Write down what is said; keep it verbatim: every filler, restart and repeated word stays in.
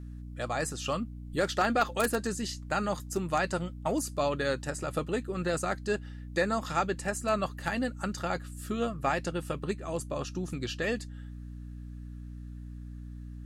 Wer weiß es schon? Jörg Steinbach äußerte sich dann noch zum weiteren Ausbau der Tesla-Fabrik und er sagte, dennoch habe Tesla noch keinen Antrag für weitere Fabrikausbaustufen gestellt.